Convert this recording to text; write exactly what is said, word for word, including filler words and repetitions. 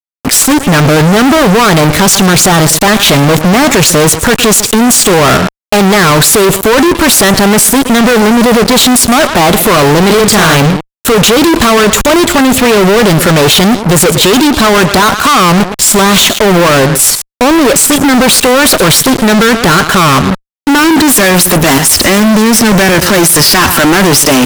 Sleep Number number one in customer satisfaction with mattresses purchased in-store. And now save forty percent on the Sleep Number limited edition smart bed for a limited time. For J D Power twenty twenty-three award information, visit j d power dot com slash awards. Only at Sleep Number stores or sleep number dot com. Mom deserves the best, and there's no better place to shop for Mother's Day